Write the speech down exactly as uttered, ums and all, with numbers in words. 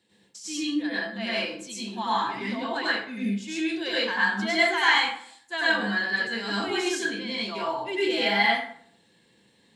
新人类进化园游会与居对谈。我们今天在在我们的这个会议室里面有玉田。